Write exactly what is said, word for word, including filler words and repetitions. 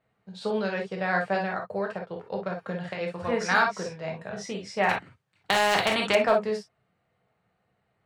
Zonder dat je daar verder akkoord hebt op, op hebt kunnen geven of Precies. over na hebt kunnen denken. Precies, ja. Uh, en ik denk ook dus